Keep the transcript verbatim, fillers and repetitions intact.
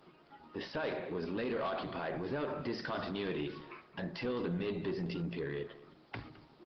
The site was later occupied without discontinuity until the mid-Byzantine period.